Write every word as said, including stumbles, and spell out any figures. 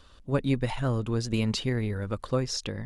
What you beheld was the interior of a cloister.